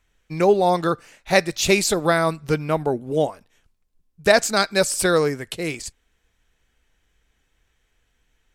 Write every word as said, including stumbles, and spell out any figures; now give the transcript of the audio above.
no longer had to chase around the number one. That's not necessarily the case.